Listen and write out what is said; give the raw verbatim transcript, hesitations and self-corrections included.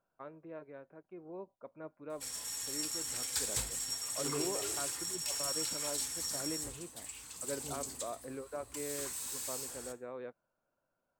बाँध दिया गया था कि वो अपना पूरा शरीर को ढक के रखें और वो बिल्कुल। एक्चुअली हमारे समाज से पहले नहीं था। अगर जी। आप अ, एलोरा के गुफ़ा में चला जाओ या